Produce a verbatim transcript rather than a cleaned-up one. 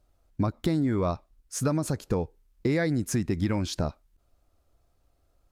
真剣佑は菅田将暉と エーアイ について議論した。